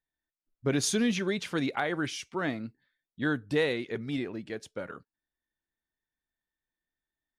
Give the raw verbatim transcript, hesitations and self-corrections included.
But as soon as you reach for the Irish Spring, your day immediately gets better.